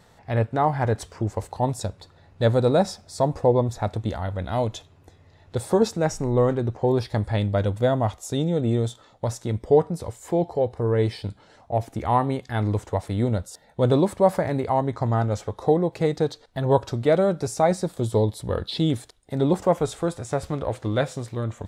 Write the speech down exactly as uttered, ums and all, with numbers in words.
and it now had its proof of concept. Nevertheless, some problems had to be ironed out. The first lesson learned in the Polish campaign by the Wehrmacht senior leaders was the importance of full cooperation of the army and Luftwaffe units. When the Luftwaffe and the army commanders were co-located and worked together, decisive results were achieved. In the Luftwaffe's first assessment of the lessons learned from